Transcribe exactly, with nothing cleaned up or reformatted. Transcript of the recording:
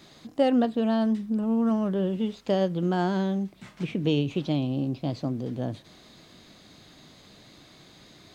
Permaturin, nous roulons jusqu'à demain. Je suis une chanson de danse.